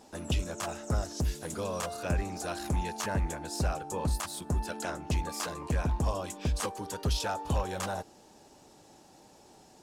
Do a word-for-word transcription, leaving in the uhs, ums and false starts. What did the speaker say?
انجین بهمن انگار آخرین زخمی جنگم، سرباز تو سکوت غمگین سنگر پای سکوت تو شبهای من.